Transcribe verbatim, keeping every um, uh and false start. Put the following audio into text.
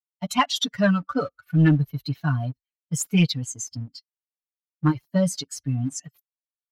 attached to Colonel Cook from number fifty-five as theatre assistant. My first experience of